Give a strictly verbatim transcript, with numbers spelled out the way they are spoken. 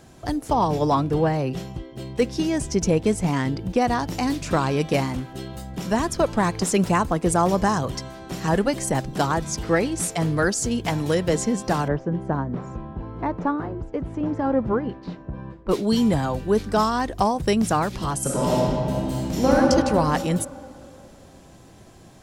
and fall along the way. The key is to take his hand, get up, and try again. That's what practicing Catholic is all about. How to accept God's grace and mercy and live as His daughters and sons. At times, it seems out of reach. But we know with God, all things are possible. Learn to draw in